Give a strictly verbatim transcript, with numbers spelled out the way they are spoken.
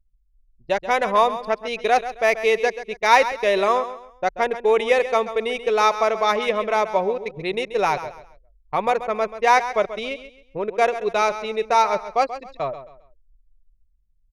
जखन हम क्षतिग्रस्त पैकेजक शिकायत कयलहुँ तखन कोरियर कंपनीक लापरवाही हमरा बहुत घृणित लागल। हमर समस्याक प्रति हुनकर उदासीनता स्पष्ट छल।